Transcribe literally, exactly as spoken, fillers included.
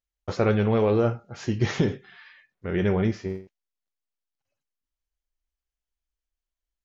pasar año nuevo allá, así que me viene buenísimo.